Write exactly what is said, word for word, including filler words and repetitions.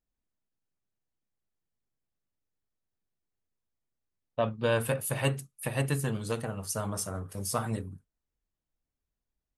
طب في في حته في حته المذاكره نفسها مثلا تنصحني ب-